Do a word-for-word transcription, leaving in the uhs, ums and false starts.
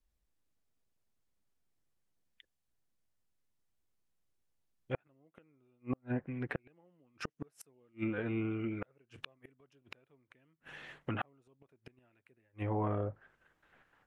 احنا ممكن ن- نكلمهم ونشوف بس هو الافريج بتاعهم ايه، البادجت بتاعتهم كام، ونحاول نظبط الدنيا على كده يعني. هو